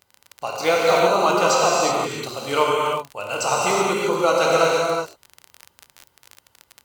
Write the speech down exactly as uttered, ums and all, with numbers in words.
ፓትርያርክ አቡነ ማትያስ ፓትርያርክ ተኸቢሮም ዋና ጸሐፊው ክቡራት አገራት